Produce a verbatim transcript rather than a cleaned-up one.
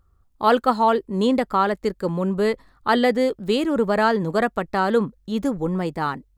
Alcohol நீண்ட காலத்திற்கு முன்பு அல்லது வேறொருவரால் நுகரப்பட்டாலும் இது உண்மைதான்.